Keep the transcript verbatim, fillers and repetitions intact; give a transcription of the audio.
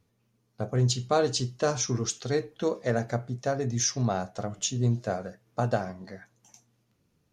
La principale città sullo stretto è la capitale di Sumatra Occidentale, Padang.